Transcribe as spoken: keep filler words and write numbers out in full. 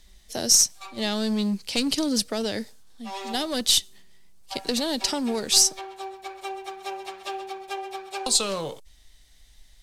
with us. You know, I mean, Cain killed his brother. Like, not much. There's not a ton worse. Also,